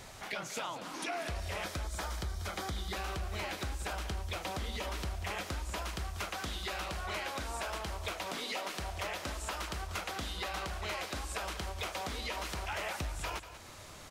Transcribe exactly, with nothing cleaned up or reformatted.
Canção. É canção, campeão, é canção, campeão, é canção, campeão, é canção, campeão, é canção, campeão, é canção, campeão, é canção.